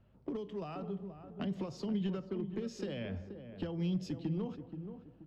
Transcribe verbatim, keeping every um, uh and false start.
Por outro lado, a inflação medida pelo P C E, que é o índice que